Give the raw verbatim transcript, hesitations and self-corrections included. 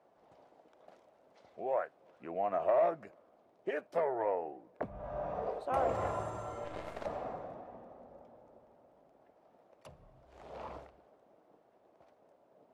What? You want a hug? Hit the road. Sorry.